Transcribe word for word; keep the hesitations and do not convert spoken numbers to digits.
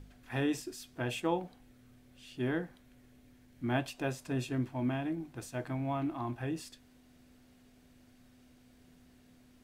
paste special here, match destination formatting, the second one on paste.